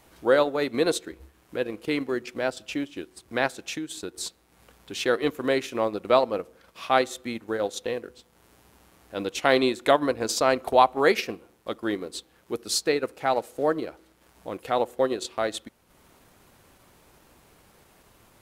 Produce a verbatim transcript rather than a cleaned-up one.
Railway Ministry met in Cambridge, Massachusetts, Massachusetts to share information on the development of high-speed rail standards. And the Chinese government has signed cooperation agreements with the state of California on California's high-speed